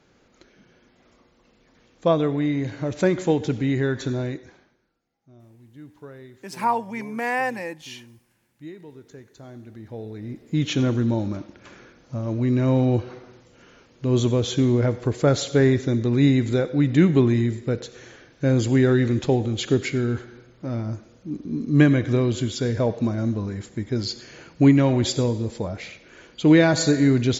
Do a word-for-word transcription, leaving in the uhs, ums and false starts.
Father, we are thankful to be here tonight. Uh, we do pray for is how we manage to be able to take time to be holy each and every moment. Uh, we know those of us who have professed faith and believe that we do believe, but as we are even told in Scripture, uh, mimic those who say, help my unbelief, because we know we still have the flesh. So we ask that you would just